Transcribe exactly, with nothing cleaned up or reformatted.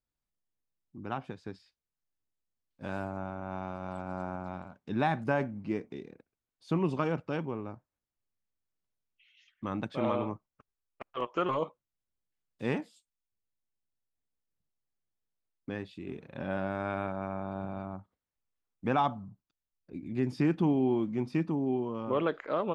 ما بيلعبش اساسي. آه... اللاعب ده ج... سنه صغير طيب ولا ما عندكش آه، المعلومة؟ قلت له اهو. ايه. ماشي. آه... بيلعب. جنسيته جنسيته. بقول آه... لك اه